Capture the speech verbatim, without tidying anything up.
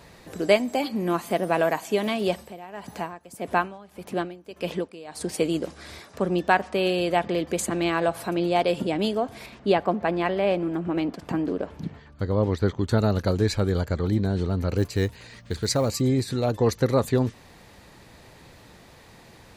Prudentes, no hacer valoraciones y esperar hasta que sepamos efectivamente qué es lo que ha sucedido. Por mi parte, darle el pésame a los familiares y amigos y acompañarles en unos momentos tan duros. Acabamos de escuchar a la alcaldesa de La Carolina, Yolanda Reche, que expresaba así la consternación